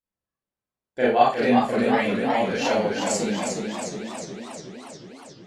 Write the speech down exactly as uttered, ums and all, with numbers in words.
They walked in from the rain and all the show.